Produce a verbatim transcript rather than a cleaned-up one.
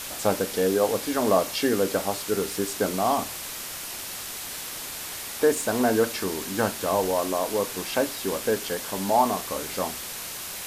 ซาจะเกยว่าที่จงหลอดชื่อเลยจะ hospital system เนาะแต่สังนายชูยอดจะว่าเราว่าตัวใช้หัวแต่เจคมอนะก็จง